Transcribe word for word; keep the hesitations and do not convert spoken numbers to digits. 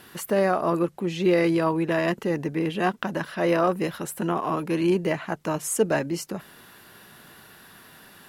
استیا آگرکوژی یا ولایت دبیجه قد خیا و خستنا آگری ده حتی سبه بیستو